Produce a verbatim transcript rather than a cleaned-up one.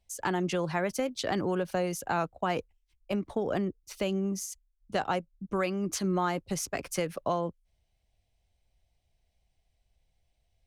and I'm dual heritage. And all of those are quite important things that I bring to my perspective of